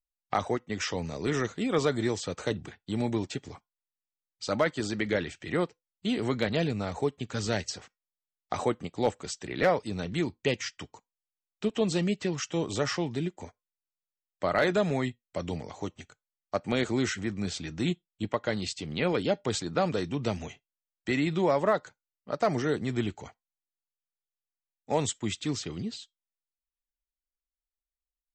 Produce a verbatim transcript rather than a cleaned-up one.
Охотник шел на лыжах и разогрелся от ходьбы, ему было тепло. Собаки забегали вперед и выгоняли на охотника зайцев. Охотник ловко стрелял и набил пять штук. Тут он заметил, что зашел далеко. «Пора и домой», — подумал охотник. «От моих лыж видны следы, и пока не стемнело, я по следам дойду домой. Перейду овраг, а там уже недалеко». Он спустился вниз